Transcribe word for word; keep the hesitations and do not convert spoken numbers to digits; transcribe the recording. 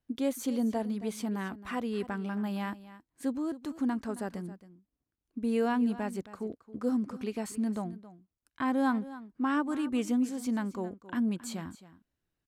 Gas सिलिन्डारनि बेसेना फारियै बांलांनाया जोबोद दुखु नांथाव जादों। बेयो आंनि बाजेटखौ गोहोम खोख्लैगासिनो दं, आरो आं माबोरै बेजों जुजिनांगौ आं मिथिया।